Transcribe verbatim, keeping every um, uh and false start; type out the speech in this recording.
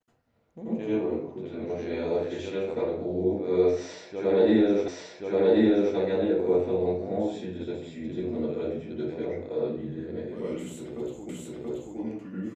Ok, bah écoute, euh, moi je vais réfléchir, je vais faire le groupe, euh, je vais regarder, euh, je vais regarder, euh, je vais regarder à quoi faire dans le coin, aussi des activités qu'on n'a pas l'habitude de faire, j'ai pas d'idée, mais Ouais, je sais pas trop, je sais pas trop non plus.